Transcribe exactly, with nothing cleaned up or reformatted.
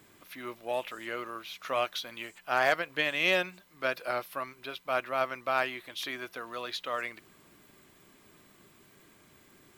a few of Walter Yoder's trucks, and you I haven't been in, but uh, from just by driving by, you can see that they're really starting to